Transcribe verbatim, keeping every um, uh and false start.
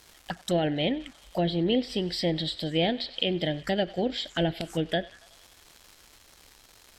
Actualment, quasi mil cinc-cents estudiants entren cada curs a la facultat.